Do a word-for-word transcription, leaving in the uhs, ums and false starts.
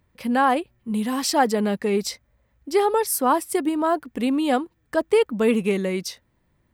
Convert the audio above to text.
देखनाइ निराशाजनक अछि जे हमर स्वास्थ्य बीमाक प्रीमियम कतेक बढ़ि गेल अछि।